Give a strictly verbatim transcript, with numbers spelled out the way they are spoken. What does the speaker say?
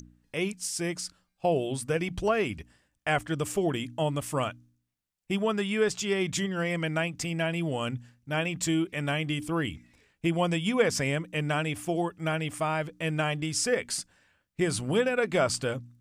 eighty-six holes that he played after the forty on the front. He won the U S G A Junior Am in nineteen ninety-one, ninety-two, and ninety-three. He won the U S Am in ninety-four, ninety-five, and ninety-six. His win at Augusta